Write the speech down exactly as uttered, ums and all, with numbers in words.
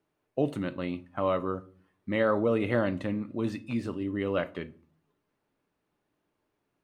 Ultimately, however, Mayor Willie Herenton was easily reelected.